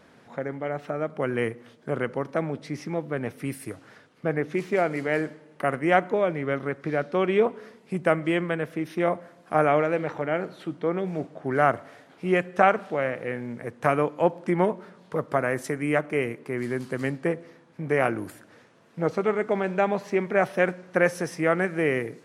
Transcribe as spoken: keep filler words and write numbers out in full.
La mujer embarazada pues le, le reporta muchísimos beneficios. Beneficios a nivel cardíaco, a nivel respiratorio y también beneficios a la hora de mejorar su tono muscular y estar pues en estado óptimo pues para ese día que, que evidentemente dé a luz. Nosotros recomendamos siempre hacer tres sesiones de,